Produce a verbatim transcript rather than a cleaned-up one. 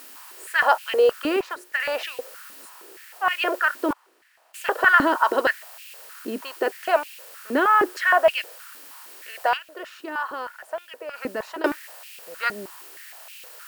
सः अनेकेषु स्तरेषु कार्यं कर्तुं सफलः अभवत् इति तथ्यं न आच्छादयत्। एतादृश्याः असङ्गतेः दर्शनं व्यग्